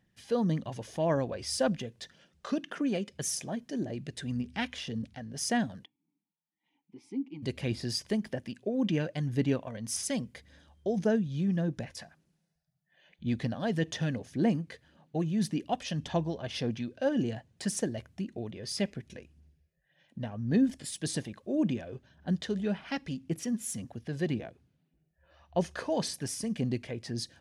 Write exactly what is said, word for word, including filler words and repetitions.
Filming of a faraway subject could create a slight delay between the action and the sound. The sync indicators think that the audio and video are in sync, although you know better. You can either turn off link or use the option toggle I showed you earlier to select the audio separately. Now move the specific audio until you're happy it's in sync with the video. Of course, the sync indicators